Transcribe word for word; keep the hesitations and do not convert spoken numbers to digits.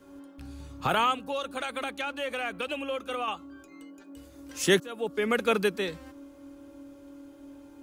हराम को और खड़ा खड़ा क्या देख रहा है, गदम लोड करवा। शेख साहब वो पेमेंट कर देते।